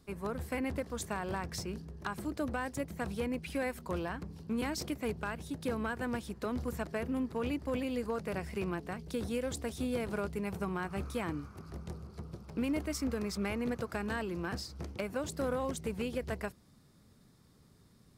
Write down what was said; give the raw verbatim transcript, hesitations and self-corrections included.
Survivor φαίνεται πως θα αλλάξει, αφού το budget θα βγαίνει πιο εύκολα, μιας και θα υπάρχει και ομάδα μαχητών που θα παίρνουν πολύ πολύ λιγότερα χρήματα και γύρω στα χίλια ευρώ την εβδομάδα κι αν. Μείνετε συντονισμένοι με το κανάλι μας, εδώ στο Rose τι βι για τα καφέ.